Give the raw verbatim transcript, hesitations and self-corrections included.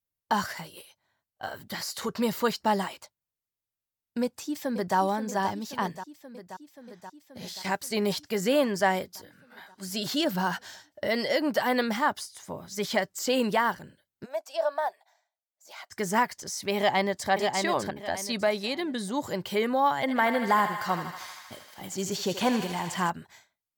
»Ach, herrje, das tut mir furchtbar leid.« Mit tiefem Bedauern sah er mich an. »Ich habe Sie nicht gesehen, seit sie hier war. In irgendeinem Herbst vor sicher zehn Jahren. Mit ihrem Mann. Sie hat gesagt, es wäre eine Tradition, eine, dass Sie bei jedem Besuch in Kilmore in meinen Laden kommen, weil Sie sich hier kennengelernt haben.